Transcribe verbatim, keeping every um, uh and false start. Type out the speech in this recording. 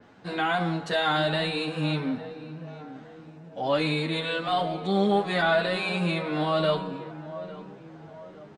أنعمت عليهم غير المغضوب عليهم ولا الضالين.